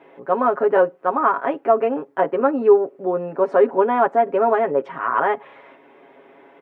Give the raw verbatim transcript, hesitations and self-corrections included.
咁啊佢就諗下，誒究竟誒點樣要換個水管咧，或者係點樣揾人嚟查咧？